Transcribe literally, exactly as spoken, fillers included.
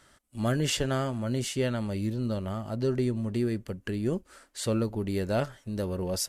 மனுஷனா மனுஷியா நம்ம இருந்தோன்னா அதோடைய முடிவை பற்றியும் சொல்லக்கூடியதா இந்த ஒரு வசனம்.